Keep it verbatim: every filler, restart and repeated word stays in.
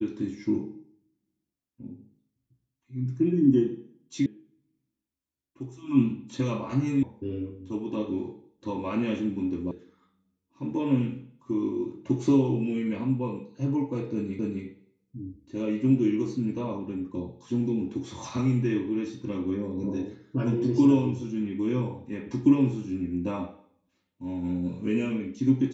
그랬더니 주로 어 근 근데 인제 지 독서는 제가 많이 네. 저보다도 더 많이 하시는 분들 막 한 번은 그 독서 모임에 한번 해 볼까 했더니 더니 음. "제가 이 정도 읽었습니다." 그러니까 "그 정도면 독서 광인데요." 그러시더라고요. 근데 어 많이 그건 부끄러운 읽으시다고. 수준이고요. 예 부끄러운 수준입니다. 어 왜냐하면 기독교